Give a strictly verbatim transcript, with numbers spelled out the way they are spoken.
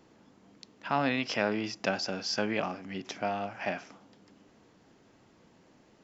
how many calories does a serving of Raita have